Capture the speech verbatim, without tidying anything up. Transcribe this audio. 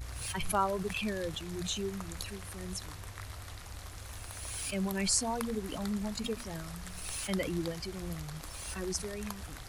I followed the carriage in which you and your three friends were. And when I saw you were the only one to get down, and that you went it alone, I was very happy.